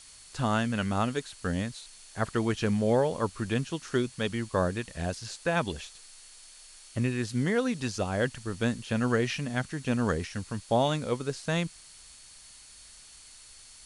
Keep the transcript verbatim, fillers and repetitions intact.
time, and amount of experience, after which a moral or prudential truth may be regarded as established. And it is merely desired to prevent generation after generation from falling over the same